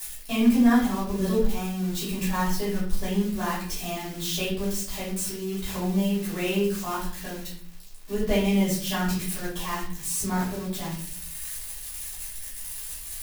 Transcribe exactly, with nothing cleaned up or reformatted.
Anne could not help a little pang when she contrasted her plain black tan, shapeless, tight-sleeved, homemade grey cloth coat with Diana's jaunty fur cap, the smart little jacket.